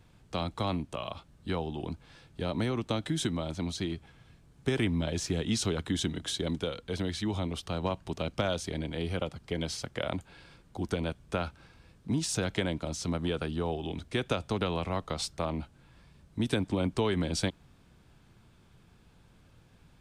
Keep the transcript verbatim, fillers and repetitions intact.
otetaan kantaa jouluun. Ja me joudutaan kysymään semmoisia perimmäisiä isoja kysymyksiä, mitä esimerkiksi juhannus tai vappu tai pääsiäinen ei herätä kenessäkään. Kuten, että missä ja kenen kanssa mä vietän joulun, ketä todella rakastan, miten tulen toimeen sen